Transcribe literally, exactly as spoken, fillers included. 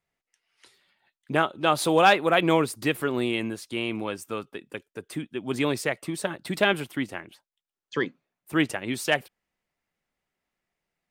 No, no. So what I what I noticed differently in this game was the the the, the two. Was he only sacked two times, two times or three times? Three, three times. He was sacked